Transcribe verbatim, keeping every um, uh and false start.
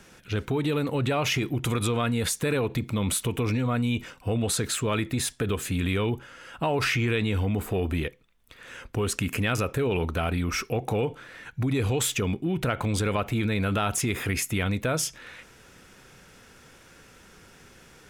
že pôjde len o ďalšie utvrdzovanie v stereotypnom stotožňovaní homosexuality s pedofíliou a o šírenie homofóbie. Poľský kňaz a teológ Dariusz Oko bude hosťom ultrakonzervatívnej nadácie Christianitas,